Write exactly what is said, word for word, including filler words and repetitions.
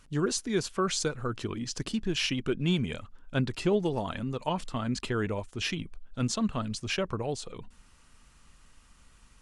Eurystheus first set Hercules to keep his sheep at Nemea, and to kill the lion that ofttimes carried off the sheep, and sometimes the shepherd also.